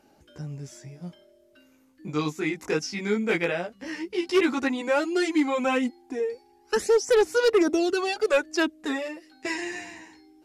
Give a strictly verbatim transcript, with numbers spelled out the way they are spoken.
ったんですよ。どうせいつか死ぬんだから、生きることに何の意味もないって。そしたら全てがどうでもよくなっちゃって。